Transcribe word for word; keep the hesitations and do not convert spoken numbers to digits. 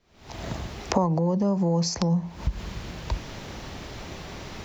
погода в осло